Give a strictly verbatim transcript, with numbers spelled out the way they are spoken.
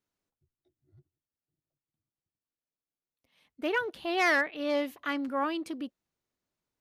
They don't care if I'm growing to be